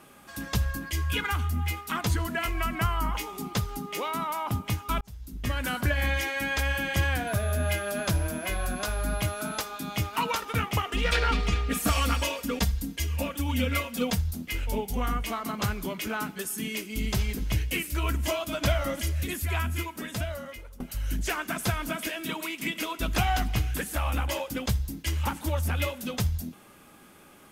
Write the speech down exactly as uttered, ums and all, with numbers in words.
Give me now. I told them no, no. Whoa. I'm gonna bless. I want to them, Bobby. Give me now. It's all about the. Or do you love the? Oh, go on, farmer man, go and plant the seed. It's good for the nerves. It's got to preserve. Chant a Santa, send the wicked to the curve. It's all about the. Of course, I love the.